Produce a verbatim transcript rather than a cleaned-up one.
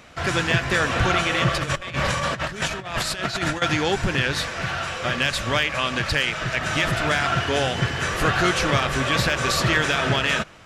of the net there and putting it into the paint. Kucherov sensing where the open is, and that's right on the tape. A gift-wrapped goal for Kucherov, who just had to steer that one in.